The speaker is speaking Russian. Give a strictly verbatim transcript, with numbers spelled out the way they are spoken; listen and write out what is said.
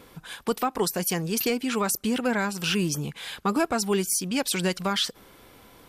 Вот вопрос, Татьяна, если я вижу вас первый раз в жизни, могу я позволить себе обсуждать ваш